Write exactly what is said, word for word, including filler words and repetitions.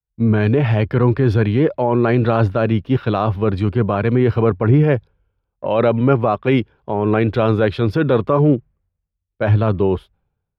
میں نے ہیکروں کے ذریعے آن لائن رازداری کی خلاف ورزیوں کے بارے میں یہ خبر پڑھی ہے اور اب میں واقعی آن لائن ٹرانزیکشن سے ڈرتا ہوں۔ (پہلا دوست)